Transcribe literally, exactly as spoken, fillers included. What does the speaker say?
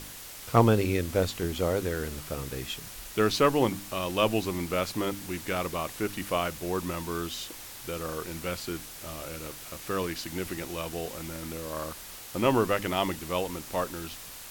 How many investors are there in the foundation? There are several in, uh, levels of investment. We've got about fifty-five board members that are invested uh, at a, a fairly significant level, and then there are a number of economic development partners